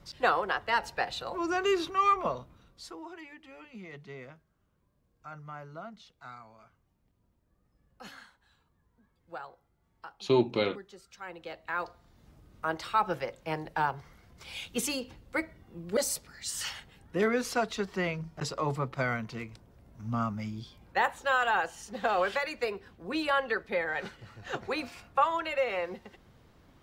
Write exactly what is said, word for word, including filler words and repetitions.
No, not that special. Well, then he's normal. So what are you doing here, dear? On my lunch hour. Well, uh, Super. we're just trying to get out on top of it. And, um, you see, Brick whispers. There is such a thing as overparenting, Mommy. That's not us. No, if anything, we underparent. We phone it in.